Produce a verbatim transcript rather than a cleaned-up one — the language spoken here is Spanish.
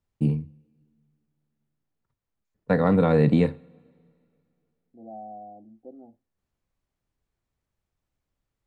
Y está acabando la batería. de la linterna.